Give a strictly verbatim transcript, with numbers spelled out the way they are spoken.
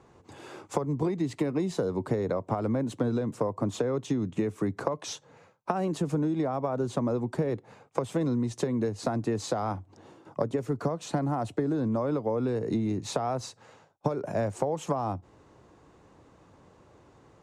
For den britiske rigsadvokat og parlamentsmedlem for konservative Geoffrey Cox har indtil for nylig arbejdet som advokat for svindelmistænkte Sanjay Shah. Og Geoffrey Cox han har spillet en nøglerolle i Shahs hold af forsvar.